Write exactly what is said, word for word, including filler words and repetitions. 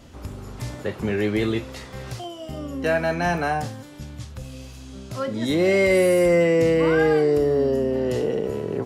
Let me reveal it. Ta-na-na-na. Oh, Yay!